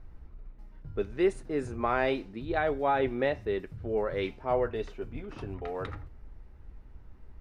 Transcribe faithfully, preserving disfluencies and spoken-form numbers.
But this is my D I Y method for a power distribution board.